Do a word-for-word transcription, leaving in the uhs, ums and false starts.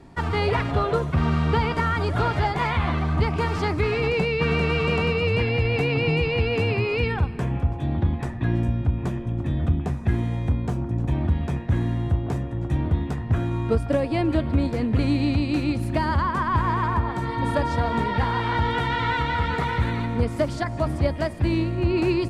Jako luk, hledání tvořené věchem všech víl. Postrojem do tmy jen blízká začal mi hrát. Mně se však po světle stýská.